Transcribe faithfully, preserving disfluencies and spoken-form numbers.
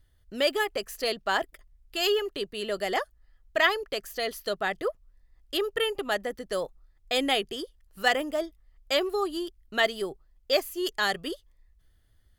mega textile park కెఎంటిపిలో గల prime textiles తో పాటు ఇమ్ప్రింట్ మద్దతుతో ఎన్ఐటి, వరంగల్, ఎంఒఇ మరియు ఎస్ఇఆర్బి